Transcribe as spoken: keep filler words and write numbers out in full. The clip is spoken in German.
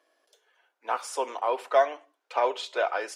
Nach Sonnenaufgang taut der Eisbär